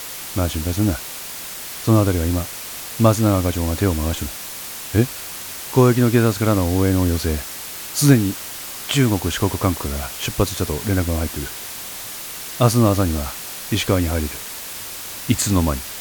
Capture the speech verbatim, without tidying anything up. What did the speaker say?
まあ心配すんな。そのあたりは今松永課長が手を回してる。え広域の警察からの応援を要請。すでに中国四国管区から出発したと連絡が入っている。明日の朝には石川に入れる。いつの間に。